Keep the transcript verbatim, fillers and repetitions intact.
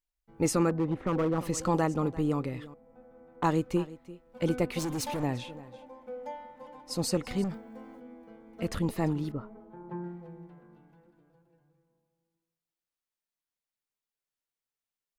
Mais son mode de vie flamboyant fait scandale dans le pays en guerre. Arrêtée, elle est accusée d'espionnage. Son seul crime ? Être une femme libre.